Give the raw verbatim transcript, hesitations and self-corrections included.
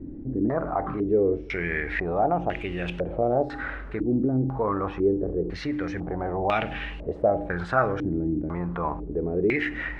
tener aquellos eh, ciudadanos, aquellas personas que cumplan con los siguientes requisitos. En primer lugar, estar censados en el Ayuntamiento de Madrid,